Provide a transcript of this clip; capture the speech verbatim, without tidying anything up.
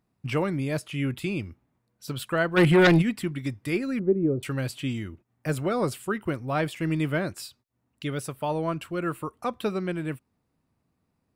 Join the S G U team. Subscribe right here on YouTube to get daily videos from S G U, as well as frequent live streaming events. Give us a follow on Twitter for up-to-the-minute information.